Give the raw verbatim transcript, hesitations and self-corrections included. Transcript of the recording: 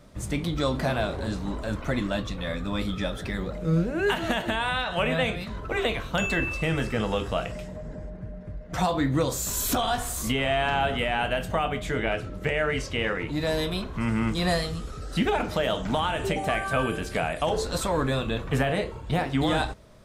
Stinky Joe kind of is, is pretty legendary, the way he jump scared with. What do you yeah, think? I mean? What do you think Hunter Tim is gonna look like? Probably real sus. Yeah, yeah, that's probably true, guys. Very scary. You know what I mean? Mm-hmm. You know what I mean? So you gotta play a lot of tic-tac-toe with this guy. Oh, that's, that's what we're doing, dude. Is that it? Yeah, you want? Yeah.